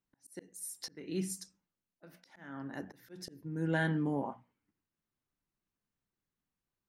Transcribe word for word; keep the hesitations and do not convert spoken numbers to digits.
sits to the east of town at the foot of Moulin Moor.